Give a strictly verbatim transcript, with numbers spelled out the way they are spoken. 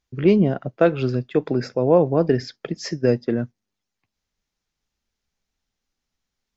заявление, а также за теплые слова в адрес Председателя.